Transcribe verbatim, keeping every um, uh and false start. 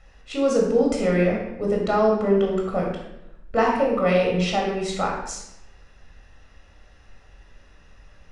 She was a bull terrier with a dull brindled coat, black and grey in shadowy stripes.